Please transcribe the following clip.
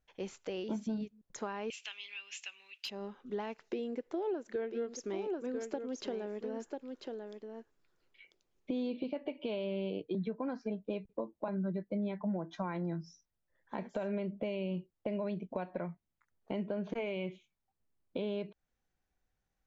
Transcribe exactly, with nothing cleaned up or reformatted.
Stacy, Ujú. Twice también me gusta mucho, Blackpink, todos los girl groups me, Todos los me girl gustan groups mucho, me, la me verdad. gustan mucho, la verdad. Sí, fíjate que yo conocí el K-pop cuando yo tenía como ocho años. Ah, s- Actualmente tengo veinticuatro. Entonces, eh,